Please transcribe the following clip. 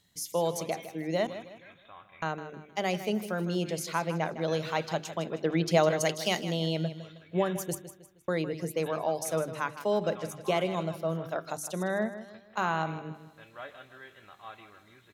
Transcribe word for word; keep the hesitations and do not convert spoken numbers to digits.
useful to get through this. Um, and I think for me, just having that really high touch point with the retailers, I can't name one specific story because they were all so impactful, but just getting on the phone with our customer, um,